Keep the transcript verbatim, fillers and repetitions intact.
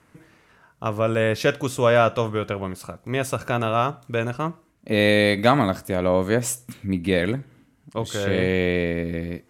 אבל שטקוס הוא היה הטוב ביותר במשחק. מי השחקן הרע בעיניך? גם הלכתי על האובייסט, מיגל. אוקיי.